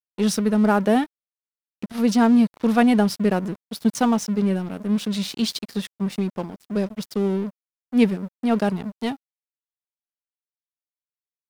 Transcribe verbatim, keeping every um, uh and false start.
i że sobie dam radę. I powiedziałam, nie, kurwa, nie dam sobie rady. Po prostu sama sobie nie dam rady. Muszę gdzieś iść i ktoś musi mi pomóc, bo ja po prostu nie wiem, nie ogarniam, nie?